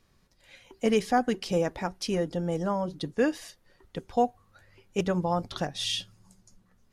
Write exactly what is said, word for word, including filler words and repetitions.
Elle est fabriquée à partir d'un mélange de bœuf, de porc et de ventrèche.